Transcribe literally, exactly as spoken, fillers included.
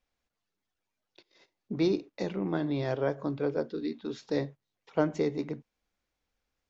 Bi errumaniarrak kontratatu dituzte, Frantziatik.